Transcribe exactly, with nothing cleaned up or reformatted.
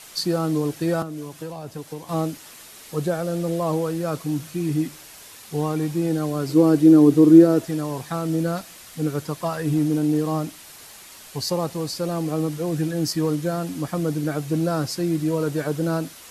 الصيام والقيام وقراءة القرآن، وجعلنا الله وإياكم فيه والدينا وأزواجنا وذرياتنا وأرحامنا من عتقائه من النيران. والصلاة والسلام على المبعوث الإنس والجان محمد بن عبد الله سيد ولد عدنان